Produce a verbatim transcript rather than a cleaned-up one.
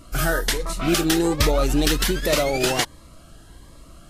Hurt, we them new boys, nigga, keep that old one.